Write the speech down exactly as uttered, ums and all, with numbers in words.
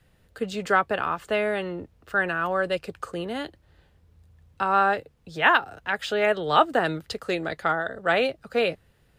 Could you drop it off there and for an hour they could clean it? Uh, yeah, actually, I'd love them to clean my car, right? Okay,